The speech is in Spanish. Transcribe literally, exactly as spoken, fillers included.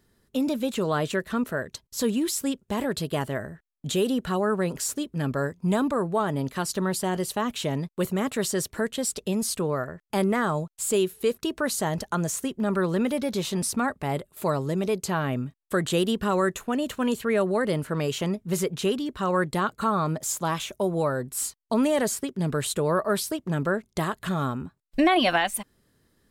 Individualize your comfort so you sleep better together. J D Power ranks Sleep Number number one in customer satisfaction with mattresses purchased in-store. And now, save fifty percent on the Sleep Number Limited Edition Smart Bed for a limited time. For J D Power twenty twenty-three award information, visit j d power dot com slash awards. Only at a Sleep Number store or sleep number dot com. Many of us